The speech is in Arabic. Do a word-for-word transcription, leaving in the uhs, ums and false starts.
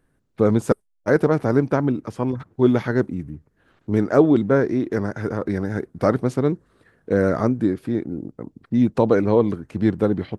فمن ساعتها بقى اتعلمت اعمل اصلح كل حاجه بايدي. من اول بقى ايه انا ه- ه- يعني ه- انت عارف مثلا، آه عندي في في طبق اللي هو الكبير ده اللي بيحط